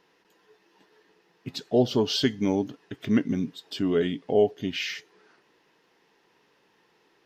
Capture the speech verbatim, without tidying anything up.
It also signalled a commitment to a hawkish